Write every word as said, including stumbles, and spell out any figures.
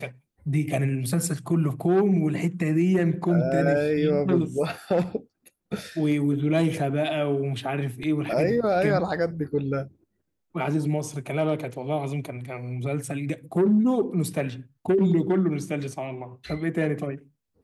دي كان المسلسل كله في كوم، والحتة دي كوم تاني ايوه خالص. بالظبط. و- وزليخة بقى ومش عارف ايه والحاجات دي ايوه ايوه كان. الحاجات دي كلها. وعزيز مصر كان، لا لا كانت والله العظيم كان كان مسلسل جا- كله نوستالجيا، كله كله نوستالجيا سبحان الله. طب ايه تاني طيب؟